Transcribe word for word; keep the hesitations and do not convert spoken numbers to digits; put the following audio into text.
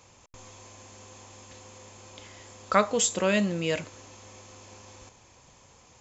как устроен мир